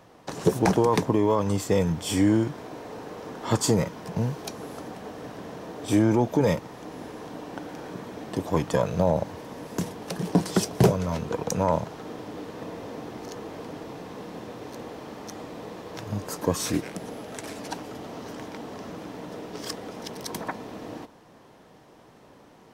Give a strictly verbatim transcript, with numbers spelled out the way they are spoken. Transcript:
ってことはこれはにせんじゅうはちねんんじゅうろくねんって書いてあるな。出版なんだろうな。懐かしい。